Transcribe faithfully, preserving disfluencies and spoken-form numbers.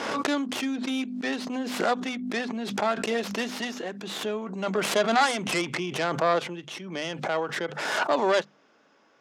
Welcome to the Business of the Business podcast. This is episode number seven. I am J P, John Paz, from the two-man power trip of wrestling.